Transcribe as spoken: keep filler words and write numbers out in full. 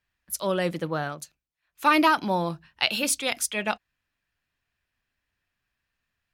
It's all over the world. Find out more at history extra dot com.